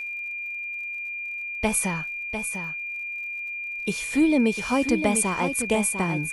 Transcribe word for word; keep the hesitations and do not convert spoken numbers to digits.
Besser, besser. Ich fühle mich heute besser als gestern.